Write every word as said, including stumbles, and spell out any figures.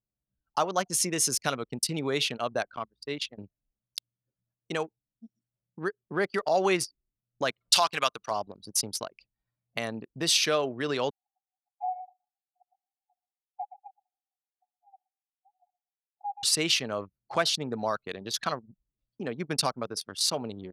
I would like to see this as kind of a continuation of that conversation. You know, Ri Rick, you're always, like, talking about the problems, it seems like, and this show really ul sation of questioning the market and just kind of you know, you've been talking about this for so many years.